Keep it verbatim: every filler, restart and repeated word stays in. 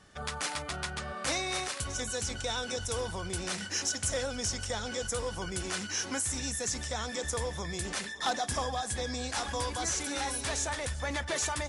She said she can't get over me. She tell me she can't get over me. Me see said she can't get over me. Other powers than me have over she. Especially when you pressure me,